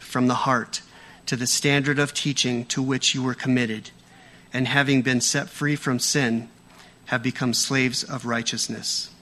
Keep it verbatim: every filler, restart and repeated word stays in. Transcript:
from the heart to the standard of teaching to which you were committed, and having been set free from sin, have become slaves of righteousness.